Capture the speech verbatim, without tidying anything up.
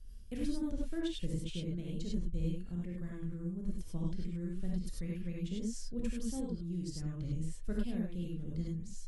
It was not the first visit she had made to the big, underground room with its vaulted roof and its great ranges, which were seldom used nowadays, for Kara gave no dinners.